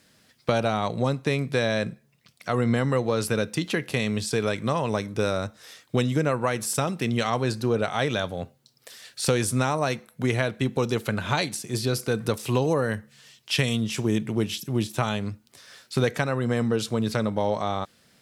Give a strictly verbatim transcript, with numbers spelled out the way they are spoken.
But uh, one thing that I remember was that a teacher came and said, like, no, like the when you're gonna write something, you always do it at eye level. So it's not like we had people at different heights. It's just that the floor changed with which which time. So that kind of remembers when you're talking about uh,